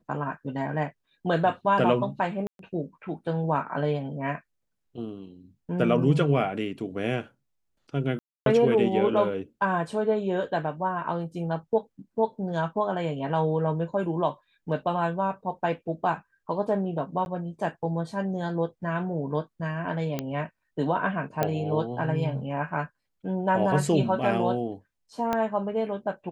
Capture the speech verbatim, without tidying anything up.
ตลาดอยู่แล้วแหละเหมือนแบบว่าเราต้องไปให้ถูกถูกจังหวะอะไรอย่างเงี้ยอืมแต่เรารู้จังหวะดีถูกไหมถ้างั้นก็ช่วยได้เยอะเลยอ่าช่วยได้เยอะแต่แบบว่าเอาจริงๆแล้วพวกพวกเนื้อพวกอะไรอย่างเงี้ยเราเราไม่ค่อยรู้หรอกเหมือนประมาณว่าพอไปปุ๊บอ่ะเขาก็จะมีแบบว่าวันนี้จัดโปรโมชั่นเนื้อลดนะหมูลดนะอะไรอย่างเงี้ยหรือว่าอาหารทะเลลดอะไรอย่างเงี้ยค่ะนานๆทีเขาจะลดใช่เขาไม่ได้ลดแบบ